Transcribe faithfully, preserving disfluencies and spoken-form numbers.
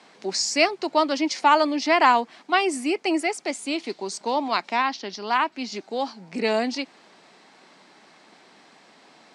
por cento quando a gente fala no geral, mas itens específicos como a caixa de lápis de cor grande